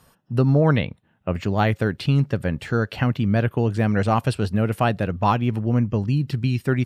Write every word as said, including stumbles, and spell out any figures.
The morning of July thirteenth, the Ventura County Medical Examiner's Office was notified that a body of a woman believed to be thirty